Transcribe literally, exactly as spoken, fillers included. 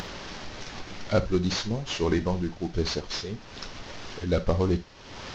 Applaudissements sur les bancs du groupe S R C. La parole est